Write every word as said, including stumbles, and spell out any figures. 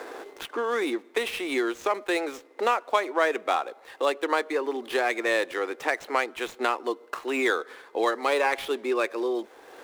screwy or fishy or something's not quite right about it. Like there might be a little jagged edge, or the text might just not look clear, or it might actually be like a little